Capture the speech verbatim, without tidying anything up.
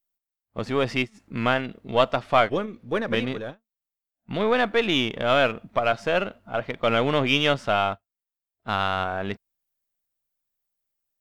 O si vos decís, man, what the fuck. Buen, buena película. Vení... Muy buena peli. A ver, para hacer, con algunos guiños a... a